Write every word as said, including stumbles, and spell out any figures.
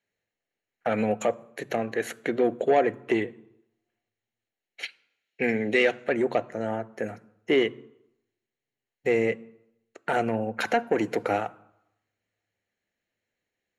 あの、買ってたんですけど、壊れて、うん、で、やっぱり良かったなってなって、で、あの、肩こりとか、